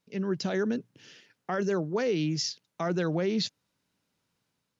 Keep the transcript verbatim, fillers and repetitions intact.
in retirement? Are there ways, are there ways